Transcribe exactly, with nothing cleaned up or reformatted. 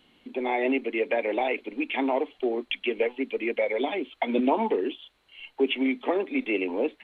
deny anybody a better life, but we cannot afford to give everybody a better life. And the numbers, which we're currently dealing with,